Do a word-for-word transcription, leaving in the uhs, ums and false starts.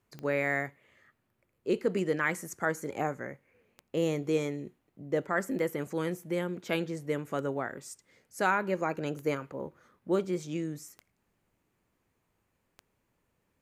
where it could be the nicest person ever, and then the person that's influenced them changes them for the worst. So I'll give like an example. We'll just use